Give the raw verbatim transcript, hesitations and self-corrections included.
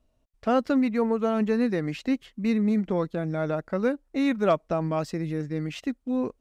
Tanıtım videomuzdan önce ne demiştik? Bir meme token ile alakalı airdrop'tan bahsedeceğiz demiştik. Bu